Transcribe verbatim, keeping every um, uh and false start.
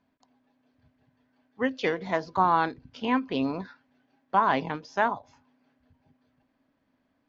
Richard has gone camping by himself.